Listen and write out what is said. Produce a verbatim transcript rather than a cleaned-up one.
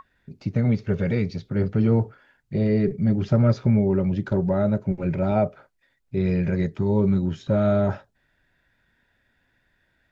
Sí tengo mis preferencias. Por ejemplo, yo eh, me gusta más como la música urbana, como el rap, el reggaetón, me gusta